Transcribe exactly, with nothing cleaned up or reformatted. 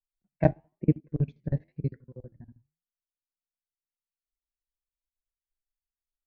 cap tipus de figura.